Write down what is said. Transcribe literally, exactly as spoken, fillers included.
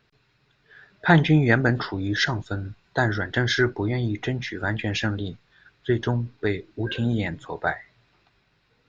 叛军原本处于上风，但阮正诗不愿意争取完全胜利，最终被吴廷琰挫败。